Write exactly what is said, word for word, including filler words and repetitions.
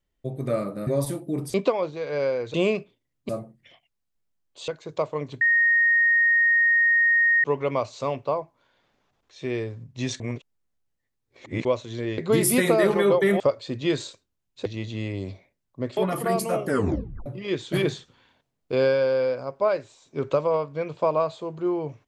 Um pouco da, da negócio eu curto, Então, é, sim, sabe? já que você está falando de programação e tal, que você disse que gosta de. De estender Evita o meu jogar um. tempo Que se diz? De, de- Como é que na para frente da não. tela. Isso, isso. É, rapaz, eu tava vendo falar sobre o